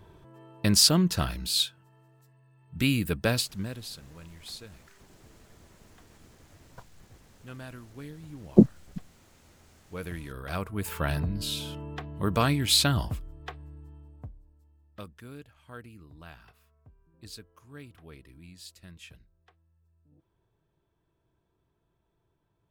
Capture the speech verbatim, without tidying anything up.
and sometimes be the best medicine when you're sick. No matter where you are, whether you're out with friends or by yourself, a good hearty laugh is a great way to ease tension.